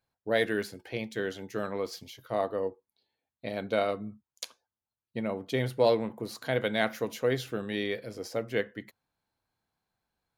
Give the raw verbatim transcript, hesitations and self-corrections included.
writers and painters and journalists in Chicago. And, um, you know, James Baldwin was kind of a natural choice for me as a subject because